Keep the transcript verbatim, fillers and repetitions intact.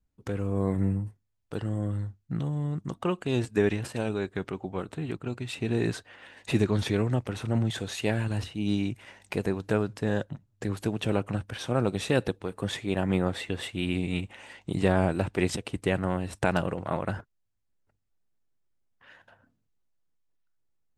Pero, mm, pero no, no creo que es- debería ser algo de que preocuparte. Yo creo que si eres, si te considero una persona muy social, así, que te gusta, te, te guste mucho hablar con las personas, lo que sea, te puedes conseguir amigos sí o sí, y ya la experiencia aquí ya no es tan abrumadora.